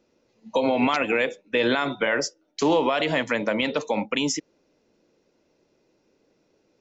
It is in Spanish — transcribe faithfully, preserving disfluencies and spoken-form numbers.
Como margrave de Landsberg, tuvo varios enfrentamientos con príncipes.